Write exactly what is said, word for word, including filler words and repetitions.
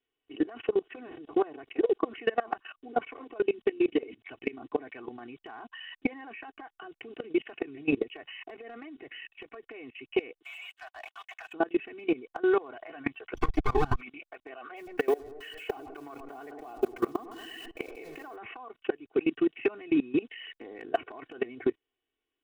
la soluzione della guerra, che lui considerava un affronto all'intelligenza, prima ancora che all'umanità, viene lasciata al punto di vista femminile. Cioè, è veramente, se poi pensi che Sisana e tutti i personaggi femminili allora erano interpretati da uomini, è veramente un salto mortale quadruplo, no? E, però la forza di quell'intuizione lì, eh, la forza dell'intuizione